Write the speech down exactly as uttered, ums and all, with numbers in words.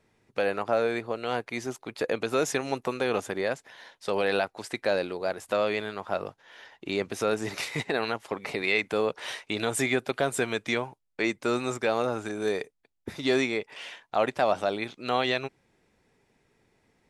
Pero enojado y dijo, no, aquí se escucha. Empezó a decir un montón de groserías sobre la acústica del lugar. Estaba bien enojado. Y empezó a decir que era una porquería y todo. Y no siguió tocando, se metió. Y todos nos quedamos así de. Yo dije, ahorita va a salir. No, ya no.